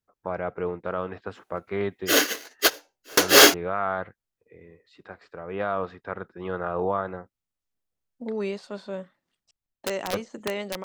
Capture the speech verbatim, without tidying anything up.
para preguntar a dónde están sus paquetes, cuándo va a llegar, eh, si está extraviado, si está retenido en la aduana. Uy, eso, eso. Te- ahí se te deben llamar